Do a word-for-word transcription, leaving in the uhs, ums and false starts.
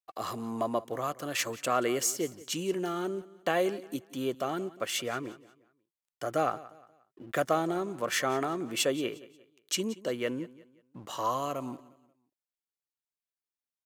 अहं मम पुरातनशौचालयस्य जीर्णान् टैल् इत्येतान् पश्यामि, तदा गतानां वर्षाणां विषये चिन्तयन् भारम्